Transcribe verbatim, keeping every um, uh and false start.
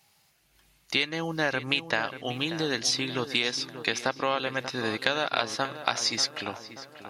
Tiene una ermita humilde del siglo diez que está probablemente dedicada a San Acisclo.